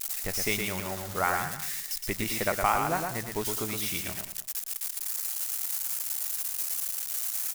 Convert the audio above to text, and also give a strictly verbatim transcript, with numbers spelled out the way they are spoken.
ti assegno un home run, spedisce la palla nel bosco vicino.